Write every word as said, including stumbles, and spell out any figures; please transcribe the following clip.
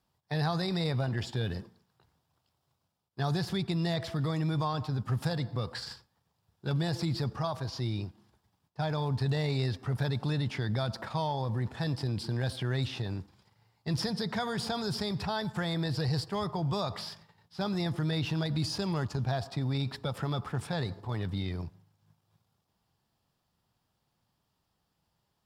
and how they may have understood it. Now, this week and next, we're going to move on to the prophetic books. The message of prophecy, titled today, is Prophetic Literature, God's Call of Repentance and Restoration. And since it covers some of the same time frame as the historical books, some of the information might be similar to the past two weeks, but from a prophetic point of view.